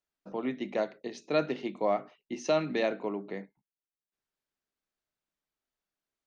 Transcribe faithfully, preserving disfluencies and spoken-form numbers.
politikak estrategikoa izan beharko luke.